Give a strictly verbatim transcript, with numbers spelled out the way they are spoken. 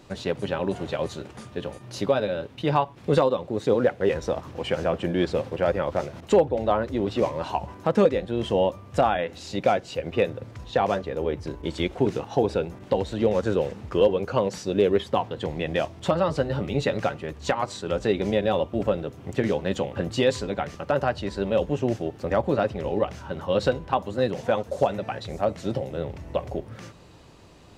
那些不想要露出脚趾这种奇怪的癖好。陆小短裤是有两个颜色，我喜欢叫军绿色，我觉得还挺好看的。做工当然一如既往的好，它特点就是说在膝盖前片的下半截的位置，以及裤子后身都是用了这种格纹抗撕裂 Ripstop 的这种面料，穿上身很明显的感觉加持了这个面料的部分的，就有那种很结实的感觉，但它其实没有不舒服，整条裤子还挺柔软，很合身，它不是那种非常宽的版型，它是直筒的那种短裤。